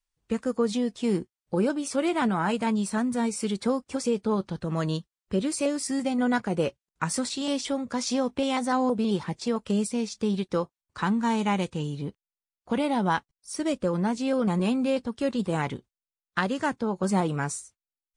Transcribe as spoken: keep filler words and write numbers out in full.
ひゃくごじゅうきゅう、及びそれらの間に散在する超巨星等と共に、ペルセウス腕の中で、アソシエーションカシオペア座 オービーはち を形成していると考えられている。これらはすべて同じような年齢と距離である。ありがとうございます。